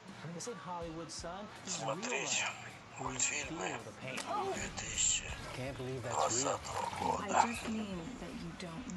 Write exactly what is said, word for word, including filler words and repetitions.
Смотреть мультфильмы две тысячи двадцатого года.